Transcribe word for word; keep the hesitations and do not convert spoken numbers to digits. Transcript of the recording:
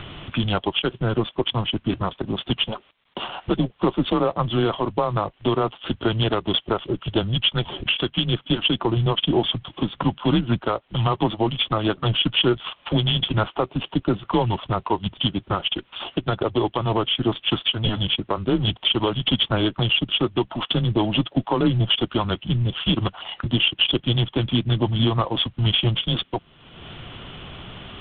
Linia powszechne rozpoczną się piętnastego stycznia. Według profesora Andrzeja Horbana, doradcy premiera do spraw epidemicznych, szczepienie w pierwszej kolejności osób z grup ryzyka ma pozwolić na jak najszybsze wpłynięcie na statystykę zgonów na COVID dziewiętnaście. Jednak aby opanować rozprzestrzenianie się pandemii, trzeba liczyć na jak najszybsze dopuszczenie do użytku kolejnych szczepionek innych firm, gdyż szczepienie w tempie jednego miliona osób miesięcznie